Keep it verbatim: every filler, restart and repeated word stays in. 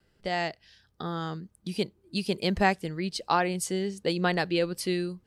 that um, you can you can impact and reach audiences that you might not be able to